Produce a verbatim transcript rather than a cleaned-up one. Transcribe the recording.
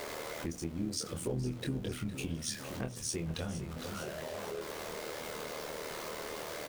is the use of only two different keys at the same time.